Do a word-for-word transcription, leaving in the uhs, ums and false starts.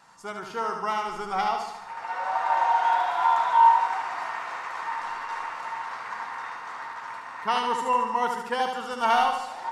Senator Sherrod Brown is in the house. Congresswoman Marcy Kaptur's in the house.